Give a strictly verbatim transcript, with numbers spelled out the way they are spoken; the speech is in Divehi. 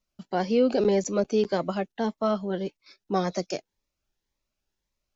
ފަހިޔުގެ މޭޒުމަތީގައި ބަހައްޓާފައި ހުރި މާތަކެއް